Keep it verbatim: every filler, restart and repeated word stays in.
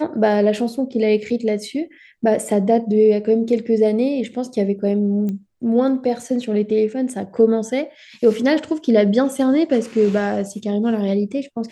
bah, la chanson qu'il a écrite là-dessus, bah, ça date de il y a quand même quelques années et je pense qu'il y avait quand même moins de personnes sur les téléphones, ça commençait. Et au final, je trouve qu'il a bien cerné parce que bah, c'est carrément la réalité. Je pense